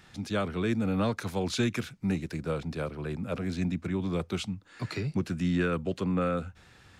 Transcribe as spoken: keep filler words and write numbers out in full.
jaar geleden en in elk geval zeker negentigduizend jaar geleden. Ergens in die periode daartussen okay. moeten die uh, botten uh,